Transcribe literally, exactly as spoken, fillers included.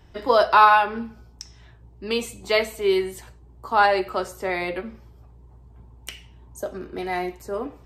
I put um Miss Jessie's Kylie Custard something me like too.